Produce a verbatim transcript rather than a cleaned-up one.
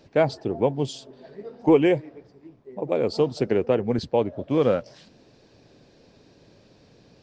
Castro, vamos colher a avaliação do secretário municipal de Cultura.